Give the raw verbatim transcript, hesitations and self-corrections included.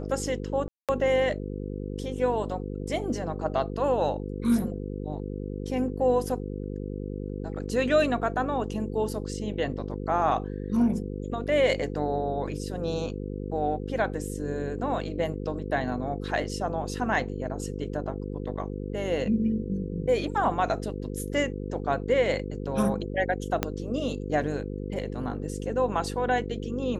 私東京で企業の人事の方と、はい、その健康促なんか従業員の方の健康促進イベントとか、はい、そういうので、えっと、一緒にこうピラティスのイベントみたいなのを会社の社内でやらせていただくことがあって、うん、で今はまだちょっとつてとかで、えっとはい、依頼が来た時にやる程度なんですけど、まあ、将来的に